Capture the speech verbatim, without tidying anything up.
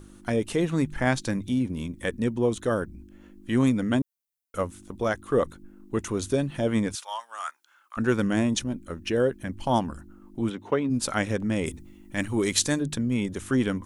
I occasionally passed an evening at Niblo's garden, viewing the menu of the Black Crook, which was then having its long run, under the management of Jarrett and Palmer, whose acquaintance I had made, and who extended to me the freedom